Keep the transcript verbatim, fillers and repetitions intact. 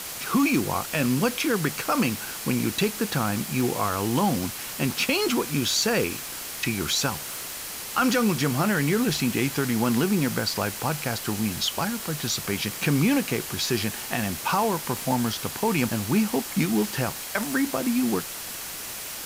who you are and what you're becoming when you take the time you are alone and change what you say to yourself. I'm Jungle Jim Hunter, and you're listening to eight thirty-one Living Your Best Life podcast, where we inspire participation, communicate precision, and empower performers to podium, and we hope you will tell everybody you work with